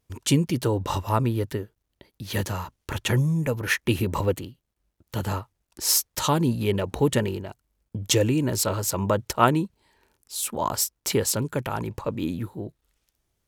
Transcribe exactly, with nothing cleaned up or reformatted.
चिन्तितो भवामि यत् यदा प्रचण्डवृष्टिः भवति तदा स्थानीयेन भोजनेन, जलेन सह सम्बद्धानि स्वास्थ्यसङ्कटानि भवेयुः।